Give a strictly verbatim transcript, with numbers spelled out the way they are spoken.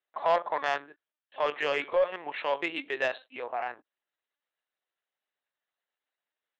کار کنند تا جایگاه مشابهی به دست بیاورند.